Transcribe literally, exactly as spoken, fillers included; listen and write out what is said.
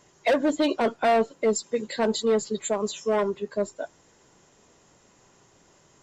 Everything on Earth is being continuously transformed because the